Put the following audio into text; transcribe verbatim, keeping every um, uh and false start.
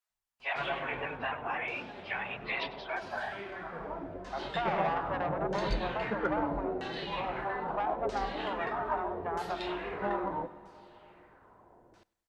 क्या रबड़ी देता है भाई, क्या ही टेस्ट करता है। अच्छा